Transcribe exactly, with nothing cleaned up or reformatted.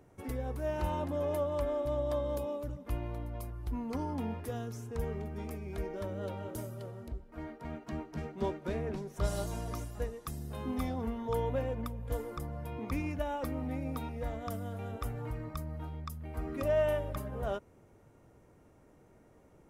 de amor nunca se olvida. No pensaste ni un momento, vida mía, que la